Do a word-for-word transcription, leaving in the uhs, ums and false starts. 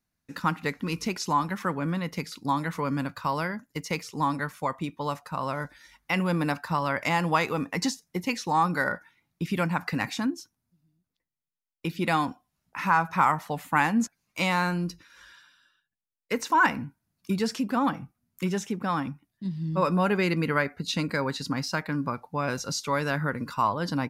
contradict me. It takes longer for women. It takes longer for women of color. It takes longer for people of color and women of color and white women. It just, it takes longer if you don't have connections, if you don't have powerful friends, and it's fine. You just keep going. You just keep going. Mm-hmm. But what motivated me to write Pachinko, which is my second book, was a story that I heard in college. And I